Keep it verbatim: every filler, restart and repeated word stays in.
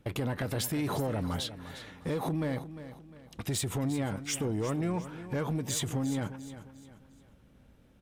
και να καταστεί η χώρα μας. Έχουμε τη συμφωνία στο Ιόνιο, έχουμε τη συμφωνία